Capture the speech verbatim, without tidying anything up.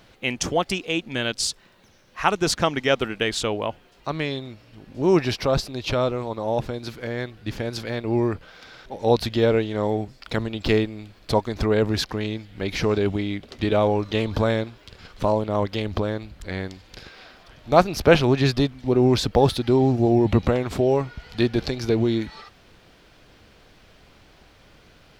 in twenty-eight minutes. How did this come together today so well? I mean, we were just trusting each other on the offensive end, defensive end. We were all together, you know, communicating, talking through every screen, make sure that we did our game plan, following our game plan, and nothing special. We just did what we were supposed to do, what we were preparing for, did the things that we